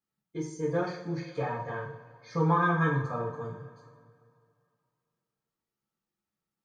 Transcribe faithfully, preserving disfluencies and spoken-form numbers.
به صداش گوش کردم. شما هم همین کارو کنید.